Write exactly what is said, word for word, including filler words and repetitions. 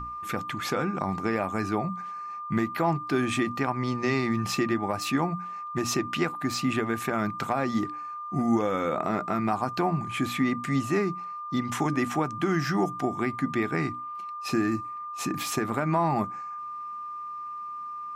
faire tout seul, André a raison. Mais quand j'ai terminé une célébration, mais c'est pire que si j'avais fait un trail ou euh, un, un marathon. Je suis épuisé. Il me faut des fois deux jours pour récupérer. C'est, c'est, c'est vraiment...